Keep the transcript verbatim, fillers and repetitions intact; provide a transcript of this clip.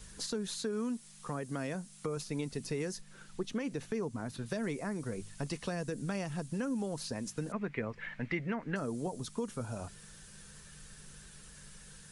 "So soon?" cried Maya, bursting into tears, which made the field mouse very angry and declared that Maya had no more sense than other girls and did not know what was good for her.